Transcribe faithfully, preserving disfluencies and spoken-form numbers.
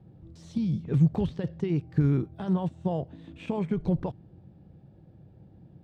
Si vous constatez qu'un enfant change de comportement,